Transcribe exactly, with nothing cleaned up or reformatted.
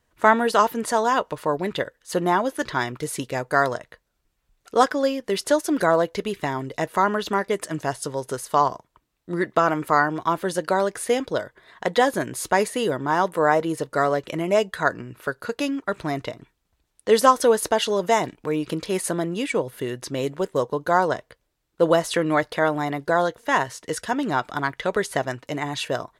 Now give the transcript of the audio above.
Farmers often sell out before winter, so now is the time to seek out garlic. Luckily, there's still some garlic to be found at farmers markets and festivals this fall. Root Bottom Farm offers a garlic sampler, a dozen spicy or mild varieties of garlic in an egg carton for cooking or planting. There's also a special event where you can taste some unusual foods made with local garlic. The Western North Carolina Garlic Fest is coming up on October seventh in Asheville,